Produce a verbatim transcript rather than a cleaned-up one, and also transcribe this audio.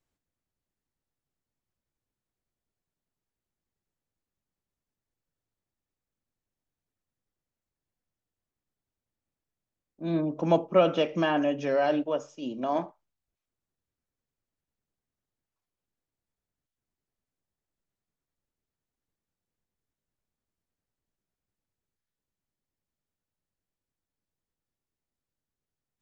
Mm, como project manager, algo así, ¿no?